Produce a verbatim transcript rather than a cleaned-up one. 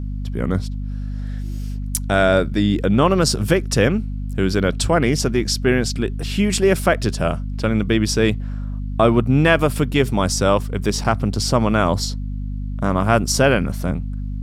to be honest. Uh, the anonymous victim, who was in her twenties, said the experience hugely affected her, telling the B B C, "I would never forgive myself if this happened to someone else, and I hadn't said anything."